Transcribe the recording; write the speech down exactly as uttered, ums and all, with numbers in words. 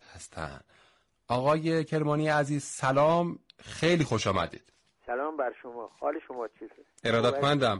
هستن. آقای کرمانی عزیز سلام، خیلی خوش آمدید. سلام بر شما، حال شما چطوره؟ ارادتمندم.